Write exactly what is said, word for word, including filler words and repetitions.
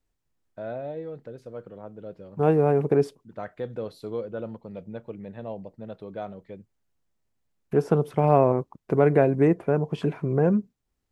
ايوه انت لسه فاكره لحد دلوقتي اهو. ايوه ايوه فاكر اسمه. بتاع الكبده والسجق ده، لما كنا بناكل من هنا وبطننا توجعنا وكده. لسه انا بصراحه كنت برجع البيت فاهم، اخش الحمام